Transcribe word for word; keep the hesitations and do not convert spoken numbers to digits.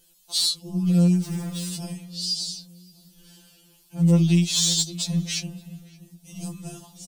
Smooth over your face and release the tension in your mouth.